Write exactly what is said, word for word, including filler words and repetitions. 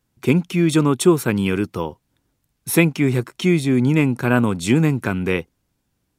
研究所の調査によると、せんきゅうひゃくきゅうじゅうにねんからのじゅうねんかんで